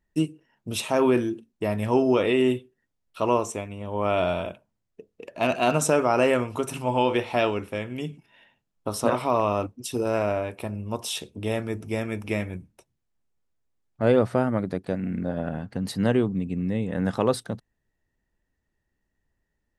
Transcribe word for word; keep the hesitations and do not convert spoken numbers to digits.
دي مش حاول يعني هو ايه، خلاص يعني هو انا انا صعب عليا من كتر ما هو بيحاول، فاهمني؟ لا. فبصراحة الماتش ده كان ماتش جامد جامد جامد. ايوه فاهمك، ده كان كان سيناريو ابن جنيه، ان خلاص كانت